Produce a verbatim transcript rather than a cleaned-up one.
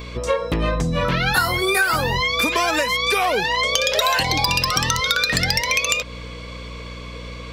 Oh no! Come on, let's go!